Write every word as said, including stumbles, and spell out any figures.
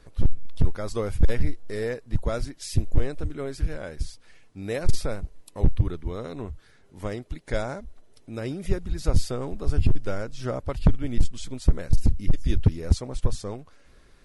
que no caso da U F R é de quase cinquenta milhões de reais. Nessa altura do ano, vai implicar na inviabilização das atividades já a partir do início do segundo semestre. E, repito, e essa é uma situação